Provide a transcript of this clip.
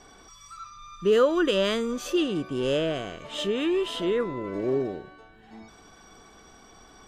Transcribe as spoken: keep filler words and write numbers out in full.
流连戏蝶时时舞。